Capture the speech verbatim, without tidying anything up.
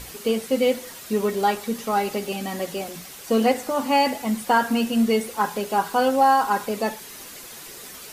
tasted it, you would like to try it again and again. So let's go ahead and start making this atte ka halwa, atte ka